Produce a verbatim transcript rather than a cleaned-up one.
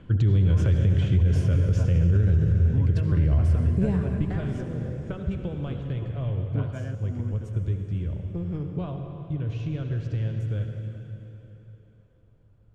For doing this, I think she has set the standard, and I think it's pretty awesome. Yeah. Because some people might think, oh, that's like, what's the big deal? Mm-hmm. Well, you know, she understands that